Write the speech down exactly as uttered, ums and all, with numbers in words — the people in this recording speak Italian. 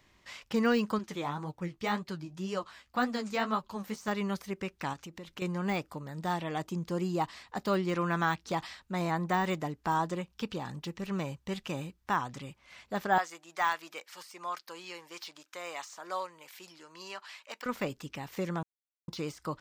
che noi incontriamo quel pianto di Dio quando andiamo a confessare i nostri peccati, perché non è come andare alla tintoria a togliere una macchia, ma è andare dal Padre che piange per me, perché è Padre. La frase di Davide, fossi morto io invece di te, Assalonne, figlio mio, è profetica, afferma Francesco,